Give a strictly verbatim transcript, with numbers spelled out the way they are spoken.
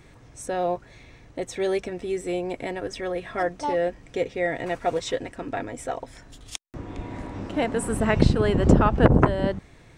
So it's really confusing, and it was really hard to get here, and I probably shouldn't have come by myself. Okay, this is actually the top of the